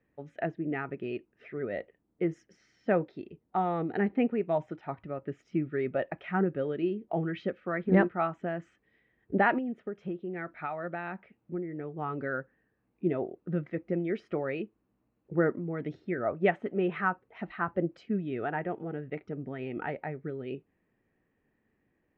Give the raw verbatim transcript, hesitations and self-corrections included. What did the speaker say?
as we navigate through it is so key. Um, and I think we've also talked about this too, Brie, but accountability, ownership for our healing yep. process. That means we're taking our power back when you're no longer, you know, the victim in your story. We're more the hero. Yes, it may have, have happened to you, and I don't want to victim blame. I, I really,